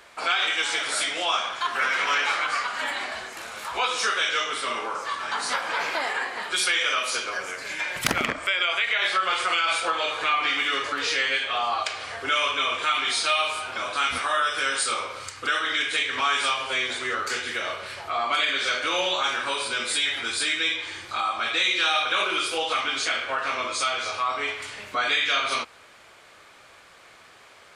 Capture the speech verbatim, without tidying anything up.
Tonight you just get to see one. Congratulations. I wasn't sure if that joke was going to work. Just made that up sitting over there. No, but, uh, thank you guys very much for coming out and supporting local comedy. We do appreciate it. Uh, we know, you know comedy's tough. You know, times are hard out there, so whatever we can do to take your minds off of things, we are good to go. Uh, my name is Abdul. I'm your host and M C for this evening. Uh, my day job, I don't do this full time, I do this kind of part time on the side as a hobby. My day job is on